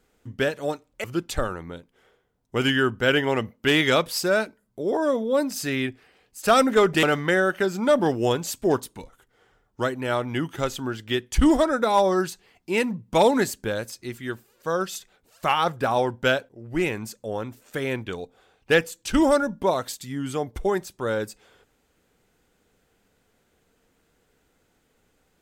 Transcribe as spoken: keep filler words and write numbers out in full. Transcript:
Bet on the tournament. Whether you're betting on a big upset or a one seed, it's time to go down America's number one sportsbook. Right now, new customers get two hundred dollars in bonus bets if your first five dollar bet wins on FanDuel. That's two hundred bucks to use on point spreads.